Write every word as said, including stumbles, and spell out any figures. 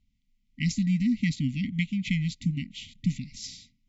As a leader, he has to avoid making changes too much, too fast.